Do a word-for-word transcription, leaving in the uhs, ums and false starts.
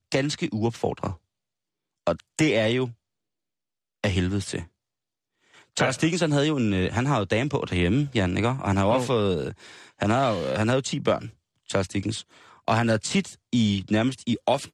ganske uopfordret. Og det er jo af helvede til. Charles Dickens, han havde jo en, han har jo dame på derhjemme, Jan, ikke? Og han har jo også fået, han har jo, han havde jo ti børn, Charles Dickens. Og han havde tit i, nærmest i offentlig